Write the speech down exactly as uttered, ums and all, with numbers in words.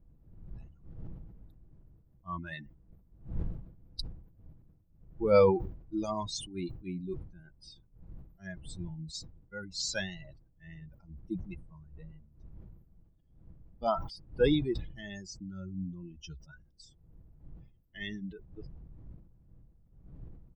Amen. Well, last week we looked at Absalom's very sad and undignified end. But David has no knowledge of that. And the,